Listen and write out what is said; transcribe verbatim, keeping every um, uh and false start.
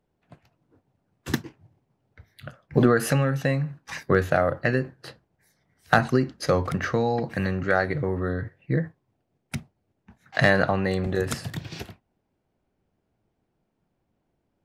We'll do a similar thing with our edit athlete, so control and then drag it over here. And I'll name this